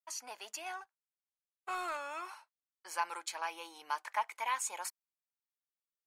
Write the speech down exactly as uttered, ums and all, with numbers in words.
Jsi neviděl? Mm, zamručela její matka, která si roz...